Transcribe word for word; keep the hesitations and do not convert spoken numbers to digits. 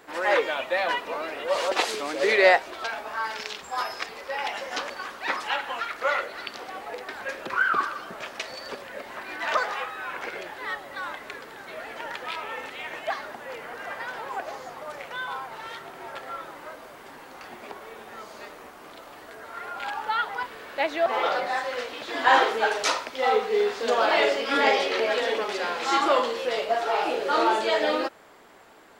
Hey, don't do that. That's your. Yeah, you did. She told me to say.